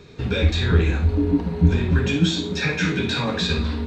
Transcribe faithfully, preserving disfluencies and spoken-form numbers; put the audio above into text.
Bacteria. They produce tetrodotoxin,